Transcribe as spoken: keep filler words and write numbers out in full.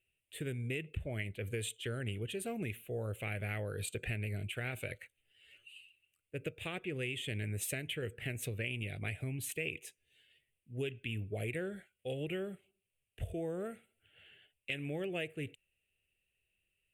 to the midpoint of this journey, which is only four or five hours, depending on traffic, that the population in the center of Pennsylvania, my home state, would be whiter, older, poorer, and more likely